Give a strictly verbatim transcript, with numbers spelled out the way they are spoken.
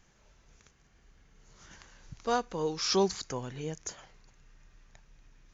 папа ушел в туалет